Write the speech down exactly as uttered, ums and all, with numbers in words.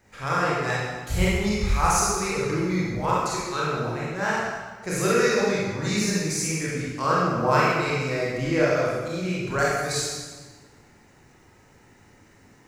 time that can we possibly, or do we want to unwind that? Because literally the only reason we seem to be unwinding the idea of eating breakfast